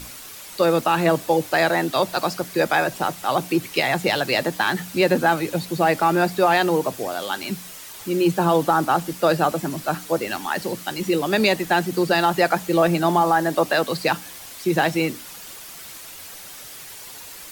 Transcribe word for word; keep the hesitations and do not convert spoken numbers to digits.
toivotaan helppoutta ja rentoutta, koska työpäivät saattaa olla pitkiä ja siellä vietetään, vietetään joskus aikaa myös työajan ulkopuolella, niin, niin niistä halutaan taas sit toisaalta semmoista kodinomaisuutta. Niin silloin me mietitään sit usein asiakastiloihin omanlainen toteutus ja sisäisiin